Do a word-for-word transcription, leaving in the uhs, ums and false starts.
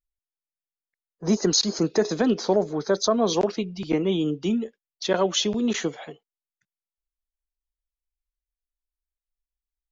Di temsikent-a tban-d trubut-a d tanaẓurt i d-igan ayendin d tiɣawsiwin icebḥen.